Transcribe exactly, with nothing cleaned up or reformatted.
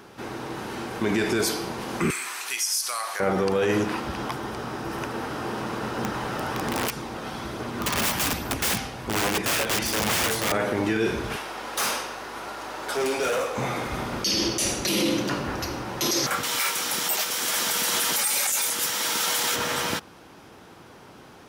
Let me get this piece of stock out of the lathe. I'm gonna get that piece somewhere so I can get it cleaned up.